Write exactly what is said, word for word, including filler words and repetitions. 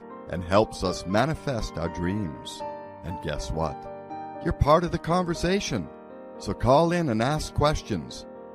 and helps us manifest our dreams. And guess what? You're part of the conversation. So call in and ask questions.